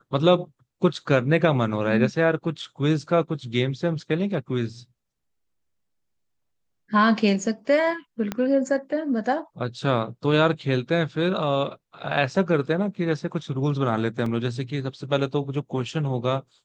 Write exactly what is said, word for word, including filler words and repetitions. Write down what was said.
मतलब कुछ करने का मन हो रहा है, हम्म, जैसे यार कुछ क्विज का कुछ गेम से हम खेलें क्या, क्विज। हाँ खेल सकते हैं, बिल्कुल खेल सकते हैं, बता। अच्छा तो यार खेलते हैं फिर। अ, ऐसा करते हैं ना कि जैसे कुछ रूल्स बना लेते हैं हम लोग, जैसे कि सबसे पहले तो जो क्वेश्चन होगा